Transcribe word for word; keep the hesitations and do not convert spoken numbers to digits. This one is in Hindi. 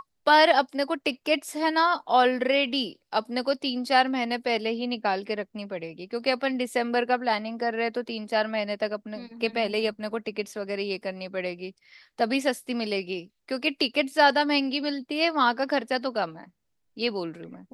पर अपने को टिकट्स है ना ऑलरेडी, अपने को तीन चार महीने पहले ही निकाल के रखनी पड़ेगी, क्योंकि अपन दिसंबर का प्लानिंग कर रहे हैं, तो तीन चार महीने तक अपने हम्म के हम्म पहले ही हम्म। अपने को टिकट्स वगैरह ये करनी पड़ेगी। तभी सस्ती मिलेगी, क्योंकि टिकट ज्यादा महंगी मिलती है, वहां का खर्चा तो कम है। ये बोल रही हूँ मैं।